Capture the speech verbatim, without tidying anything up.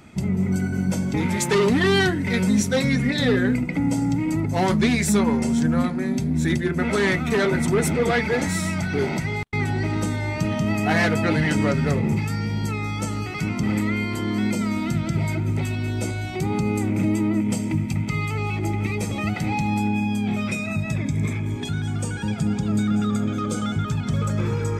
If he stay here, if he stays here on these songs, you know what I mean? See, if you'd have been playing Careless Whisper like this, I had a feeling he was about to go.